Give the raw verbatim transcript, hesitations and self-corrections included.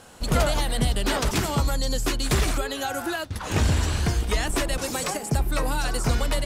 They haven't had enough. You know I'm running the city, you keep running out of luck. Yeah, I said that with my chest, I flow hard. It's no wonder